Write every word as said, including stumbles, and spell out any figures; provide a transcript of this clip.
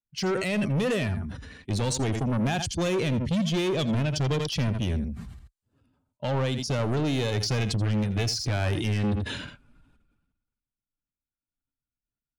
And Mid-Am is also a former Match Play and P G A of Manitoba champion. All right, uh, really uh, excited to bring this guy in.